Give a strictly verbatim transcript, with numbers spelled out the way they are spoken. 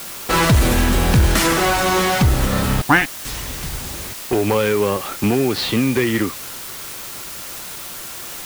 お前はもう死んでいる。